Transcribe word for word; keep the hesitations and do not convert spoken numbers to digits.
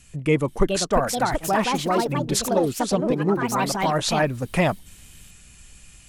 gave a quick gave start. A quick start. A flash of lightning disclosed something moving on the far side of the camp.